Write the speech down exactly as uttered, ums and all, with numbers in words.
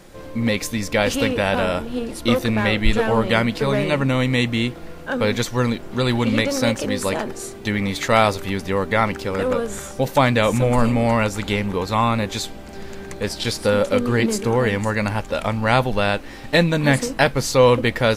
makes these guys he, think that uh, um, Ethan may be the origami killer. You never know, he may be. Um, but it just really, really wouldn't make sense make if he's like sense. doing these trials if he was the origami killer. It but we'll find out more and more as the game goes on. It just, it's just a, a great story, and we're gonna have to unravel that in the next episode because.